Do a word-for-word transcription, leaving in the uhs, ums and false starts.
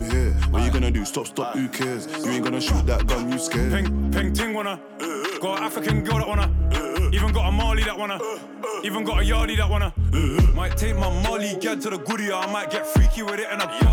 here. What you gonna do? Stop, stop, who cares? You ain't gonna shoot that gun, you scared. Peng, Peng Ting wanna. Got an African girl that wanna. Even got a Marley that wanna. Even got a Yardie that wanna. Might take my Molly girl to the goodie, or I might get freaky with it and I